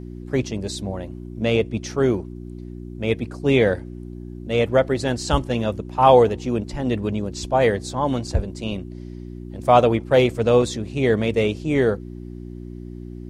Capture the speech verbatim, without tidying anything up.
preaching this morning. May it be true. May it be clear. May it represent something of the power that you intended when you inspired Psalm one seventeen. And Father, we pray for those who hear, may they hear